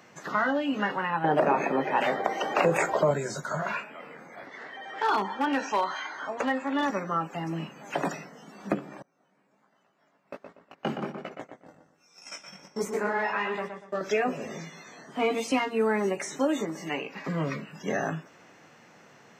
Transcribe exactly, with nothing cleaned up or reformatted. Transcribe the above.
Carly, you might want to have another doctor look at her. It's Claudia Zaccara. Oh, wonderful. A woman from another mob family. Miz Zaccara, I'm Doctor Scorpio. I understand you were in an explosion tonight. Mm, yeah.